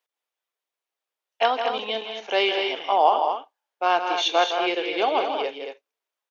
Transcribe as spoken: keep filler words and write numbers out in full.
Elkenien frege him ôf wa't dy swarthierrige jonge wie.